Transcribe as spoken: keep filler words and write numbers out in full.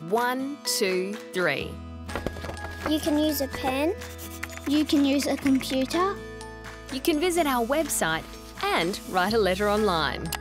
One, two, three. You can use a pen. You can use a computer. You can visit our website and write a letter online.